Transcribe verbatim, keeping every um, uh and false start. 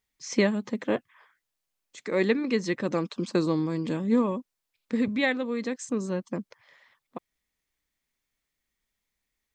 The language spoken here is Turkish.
Siyaha tekrar. Çünkü öyle mi gezecek adam tüm sezon boyunca? Yo. Bir yerde boyayacaksınız zaten.